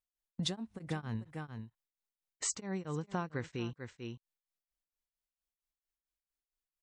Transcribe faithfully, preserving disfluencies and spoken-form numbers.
Jump the gun. Gun. Stereolithography.